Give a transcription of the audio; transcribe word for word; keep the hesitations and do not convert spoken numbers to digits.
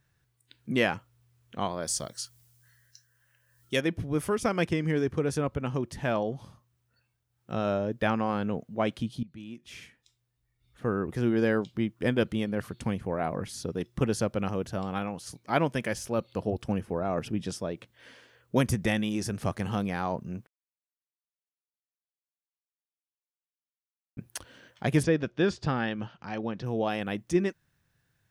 Yeah. Oh, that sucks. Yeah, they the first time I came here, they put us up in a hotel uh, down on Waikiki Beach for because we were there. We ended up being there for twenty-four hours, so they put us up in a hotel, and I don't I don't think I slept the whole twenty-four hours. We just like went to Denny's and fucking hung out, and I can say that this time I went to Hawaii and I didn't